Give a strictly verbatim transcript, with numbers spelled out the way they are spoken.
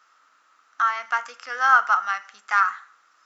I am particular about my pita